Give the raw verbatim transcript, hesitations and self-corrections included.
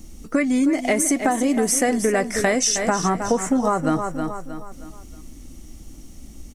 Colline est séparée de celle de la Crèche par un profond ravin.